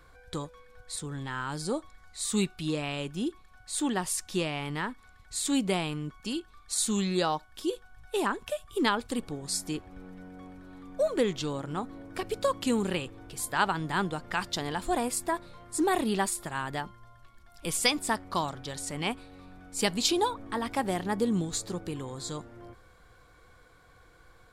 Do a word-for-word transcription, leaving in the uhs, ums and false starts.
sul naso, sui piedi, sulla schiena, sui denti, sugli occhi e anche in altri posti. Un bel giorno capitò che un re, che stava andando a caccia nella foresta, smarrì la strada e senza accorgersene si avvicinò alla caverna del mostro peloso.